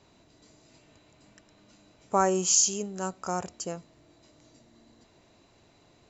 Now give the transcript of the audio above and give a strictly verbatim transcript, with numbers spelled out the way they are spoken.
поищи на карте